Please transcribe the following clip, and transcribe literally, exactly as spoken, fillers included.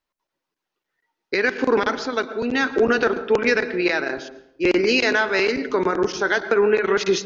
Era formar-se a la cuina una tertúlia de criades, i allí anava ell com arrossegat per una irresistible